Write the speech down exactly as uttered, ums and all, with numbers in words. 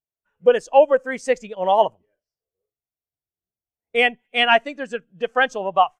But it's over three sixty on all of them. And, and I think there's a differential of about